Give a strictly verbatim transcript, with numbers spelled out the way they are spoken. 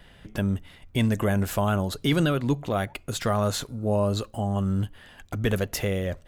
them in the grand finals, even though it looked like Australis was on a bit of a tear.